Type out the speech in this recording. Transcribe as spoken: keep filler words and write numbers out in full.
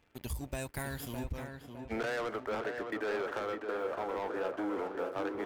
Wordt de groep bij elkaar geroepen? Nee, maar dat had ik het idee, dat gaat het uh, anderhalf jaar duren. Dat had ik niet